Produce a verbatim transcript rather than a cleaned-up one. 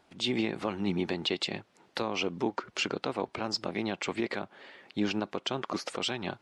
w dziwie wolnymi będziecie. To, że Bóg przygotował plan zbawienia człowieka już na początku stworzenia,